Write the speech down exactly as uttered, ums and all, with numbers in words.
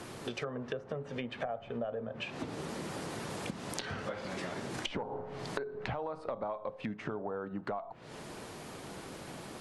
determine distance of each patch in that image. Sure. Tell us about a future where you've got